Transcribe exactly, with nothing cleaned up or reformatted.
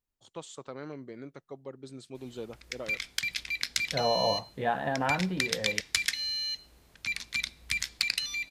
مختصه تماما بان انت تكبر بيزنس موديل زي ده. ايه رايك؟ اه اه يعني انا عندي